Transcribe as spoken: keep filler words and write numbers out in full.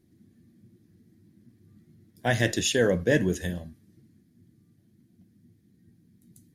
I had to share a bed with him.